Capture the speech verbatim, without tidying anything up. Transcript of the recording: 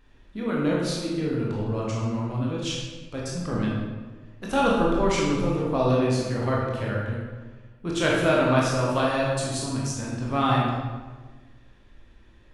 You are nervously irritable, Rodron Romanovich, by temperament, it's out of proportion with other qualities of your heart and character, which I flatter myself I have to some extent divined.